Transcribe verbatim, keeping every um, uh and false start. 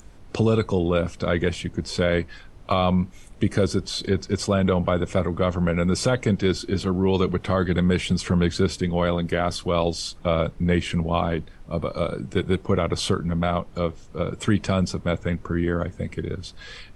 political lift, I guess you could say, um, because it's, it's it's land owned by the federal government. And the second is is a rule that would target emissions from existing oil and gas wells uh, nationwide of, uh, that, that put out a certain amount of uh, three tons of methane per year, I think it is.